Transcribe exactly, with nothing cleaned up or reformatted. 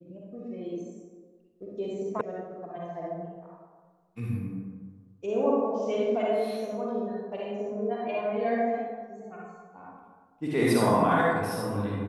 Venha por vez, porque esse episódio vai ficar mais leve mental. Eu aconselho Farinha de Semolina. Farinha de Semolina é a melhor farinha pra fazer massa, tá? O que, que é isso? É uma marca, Semolina?